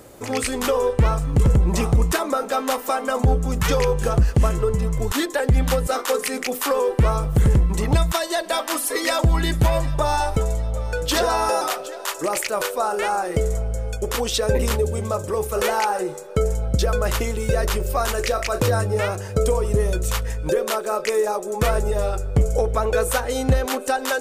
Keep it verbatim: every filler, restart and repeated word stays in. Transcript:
Muzindopa ndikutamba ngamafana mukujoka pano ndikuhita nyimbo zako zikuflopa ndinafanya ndakusiya ulipompa ja Rastafari upusha ngini wima brofalai jama hili ya jifana japa chanya toilet ndemagabe ya gumanya opanga zaine mutana